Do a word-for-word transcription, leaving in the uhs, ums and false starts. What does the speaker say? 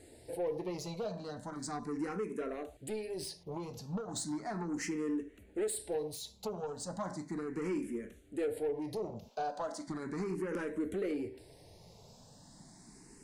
For the basal ganglion, for example, the amygdala, deals with mostly emotional response towards a particular behavior. Therefore, we do a particular behavior like we play